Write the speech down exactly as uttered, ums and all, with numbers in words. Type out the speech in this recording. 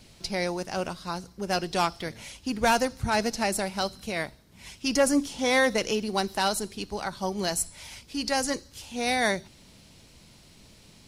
Ontario without a, without a doctor. He'd rather privatize our health care. He doesn't care that eighty-one thousand people are homeless. He doesn't care